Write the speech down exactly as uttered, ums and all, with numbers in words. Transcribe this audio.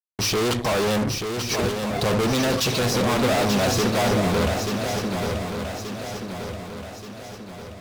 شیخ قایم تا ببیند چه کسی آن را از مسیر برمی‌دارد.